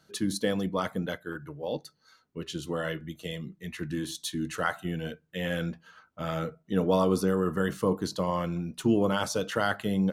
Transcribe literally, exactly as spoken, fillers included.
to Stanley Black and Decker DeWalt, which is where I became introduced to track unit. And, uh, you know, while I was there, we were very focused on tool and asset tracking.